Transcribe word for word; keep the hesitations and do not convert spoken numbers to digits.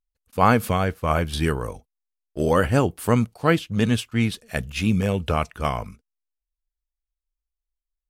five five five zero or help from Christ Ministries at gmail dot com.